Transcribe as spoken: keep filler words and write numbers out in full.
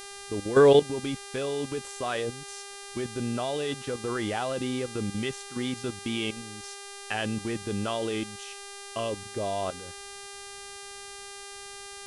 The world will be filled with science, with the knowledge of the reality of the mysteries of beings, and with the knowledge of God.